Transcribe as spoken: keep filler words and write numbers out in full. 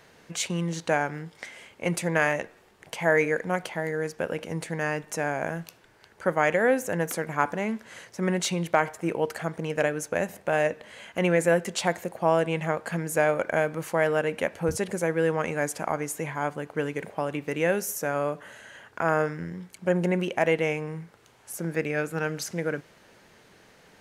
changed um, internet carrier, not carriers, but like internet uh, providers, and it started happening. So I'm going to change back to the old company that I was with. But anyways, I like to check the quality and how it comes out uh, before I let it get posted, because I really want you guys to obviously have like really good quality videos. So, um, but I'm going to be editing some videos, and I'm just going to go to